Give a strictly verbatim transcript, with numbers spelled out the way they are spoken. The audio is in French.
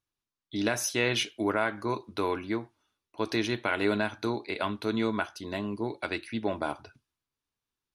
Il assiège Urago d'Oglio, protégé par Leonardo et Antonio Martinengo avec huit bombardes.